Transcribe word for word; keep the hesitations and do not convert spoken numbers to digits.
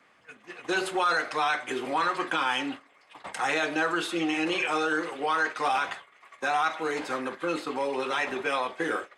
This water clock is one of a kind. I have never seen any other water clock that operates on the principle that I develop here.